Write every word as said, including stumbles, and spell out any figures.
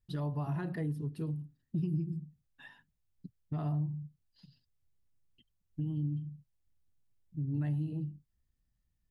जाओ बाहर का ही सोचो। हाँ। हम्म। नहीं।